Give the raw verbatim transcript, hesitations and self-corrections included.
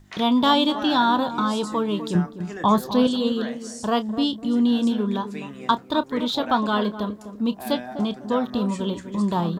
രണ്ടായിരത്തി ആറ് ആയപ്പോഴേക്കും ഓസ്ട്രേലിയയിൽ റഗ്ബി യൂണിയനിലുള്ള അത്ര പുരുഷ പങ്കാളിത്തം മിക്സഡ് നെറ്റ്ബോൾ ടീമുകളിൽ ഉണ്ടായി.